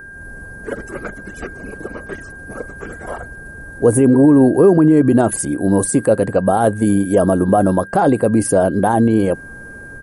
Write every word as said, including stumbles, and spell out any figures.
Waziri Mwigulu, wewe mwenyewe binafsi umehusika katika baadhi ya malumbano makali kabisa ndani ya